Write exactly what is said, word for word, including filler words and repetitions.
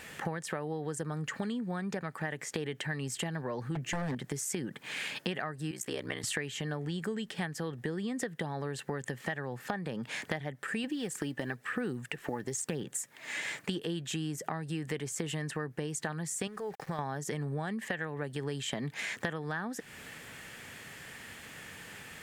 Ports Raul was among twenty-one Democratic state attorneys general who joined the suit. It argues the administration illegally canceled billions of dollars worth of federal funding that had previously been approved for the states. The A Gs argue the decisions were based on a single clause in one federal regulation that allows